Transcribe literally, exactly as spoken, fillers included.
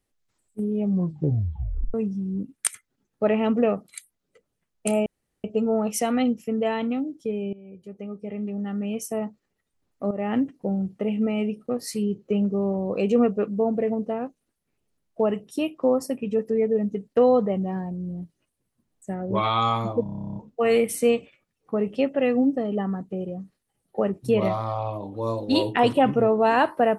Sí, es muy cool. Y, por ejemplo, eh, tengo un examen fin de año que yo tengo que rendir una mesa oral con tres médicos y tengo, ellos me pre- van a preguntar cualquier cosa que yo estudié durante todo el año, ¿sabes? Wow, Puede ser cualquier pregunta de la materia, cualquiera. wow, wow, Y wow. hay que aprobar para